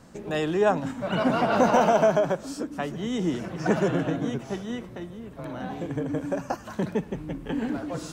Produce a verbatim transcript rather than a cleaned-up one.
ในเรื่องขยี้ขยี้ขยี้ขยี้ทำไม